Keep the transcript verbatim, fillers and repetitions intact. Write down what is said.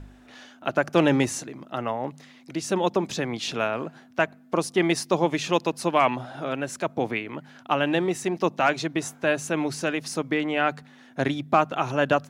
A tak to nemyslím, ano. Když jsem o tom přemýšlel, tak prostě mi z toho vyšlo to, co vám dneska povím, ale nemyslím to tak, že byste se museli v sobě nějak rýpat a hledat